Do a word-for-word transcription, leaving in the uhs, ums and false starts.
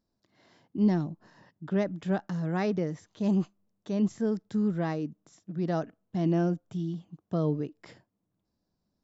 Now, Grab dri- uh, riders can cancel two rides without penalty per week.